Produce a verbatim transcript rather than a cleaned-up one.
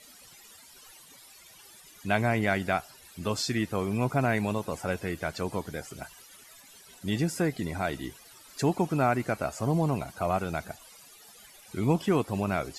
長い間、どっしりと動かないものとされていた彫刻ですが、にじゅっせいきに入り、彫刻のあり方そのものが変わる中、動きを伴う